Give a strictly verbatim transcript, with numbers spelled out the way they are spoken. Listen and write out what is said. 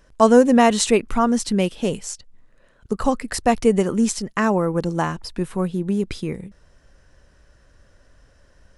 Although the magistrate promised to make haste, Lecoq expected that at least an hour would elapse before he reappeared.